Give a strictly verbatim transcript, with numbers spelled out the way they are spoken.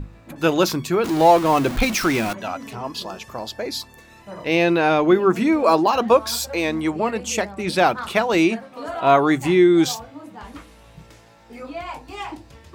to listen to it, log on to patreon.com slash crawlspace. And uh, we review a lot of books, and you want to check these out. Kelly uh, reviews